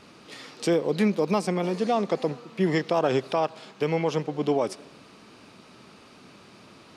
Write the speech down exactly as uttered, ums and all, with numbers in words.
Це один, одна земельна ділянка, там пів гектара, гектар, де ми можемо побудуватися.